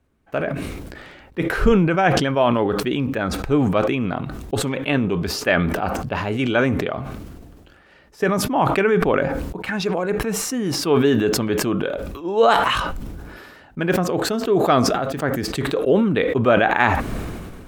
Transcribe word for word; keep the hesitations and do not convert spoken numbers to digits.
det. Det kunde verkligen vara något vi inte ens provat innan och som vi ändå bestämt att det här gillar inte jag. Sedan smakade vi på det och kanske var det precis så vidrigt som vi trodde. Men det fanns också en stor chans att vi faktiskt tyckte om det och började äta.